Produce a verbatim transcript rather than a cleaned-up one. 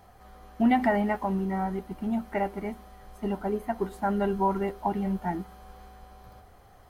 Una cadena combinada de pequeños cráteres se localiza cruzando el borde oriental.